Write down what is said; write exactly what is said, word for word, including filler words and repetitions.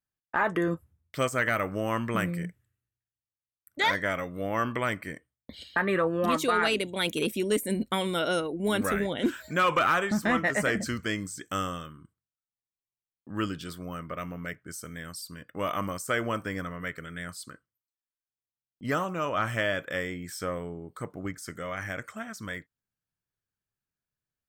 I do. Plus, I got a warm blanket. Mm-hmm. I got a warm blanket. I need a warm Get you body. a weighted blanket if you listen on the uh, one-to-one. Right. No, but I just wanted to say two things. Um, really just one, but I'm going to make this announcement. Well, I'm going to say one thing and I'm going to make an announcement. Y'all know I had a, so a couple weeks ago, I had a classmate